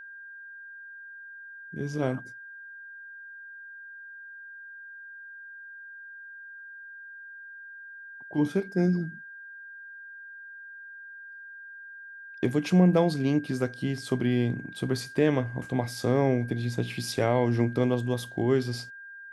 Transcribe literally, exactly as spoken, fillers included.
Exato. Com certeza. Eu vou te mandar uns links daqui sobre, sobre esse tema, automação, inteligência artificial, juntando as duas coisas.